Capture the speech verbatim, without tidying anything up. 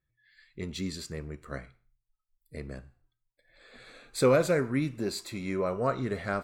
In Jesus' name we pray. Amen. So as I read this to you, I want you to have